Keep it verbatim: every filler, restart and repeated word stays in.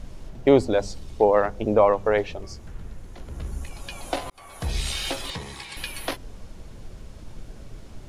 useless for indoor operations.